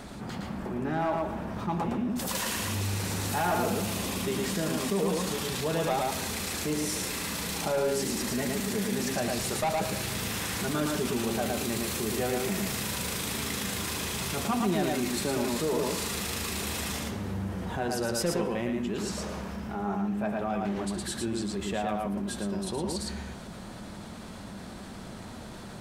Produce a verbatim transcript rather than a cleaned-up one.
We're now pumping out of the external source, which is whatever this hose is connected to. In this case, it's a bucket. Now most people will have it connected to a jerry can. Now pumping out of the external source has uh, several advantages. Um, in fact, I almost exclusively shower from an external source.